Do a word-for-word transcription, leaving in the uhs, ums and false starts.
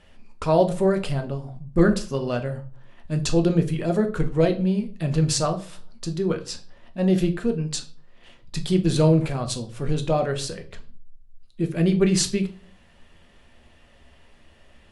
called for a candle, burnt the letter, and told him if he ever could write me and himself, to do it, and if he couldn't, to keep his own counsel for his daughter's sake. If anybody speak...